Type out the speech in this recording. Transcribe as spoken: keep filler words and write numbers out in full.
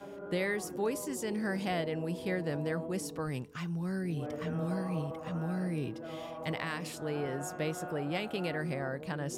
There's voices in her head, and we hear them. They're whispering, I'm worried, I'm worried, I'm worried. And Ashley is basically yanking at her hair, kind of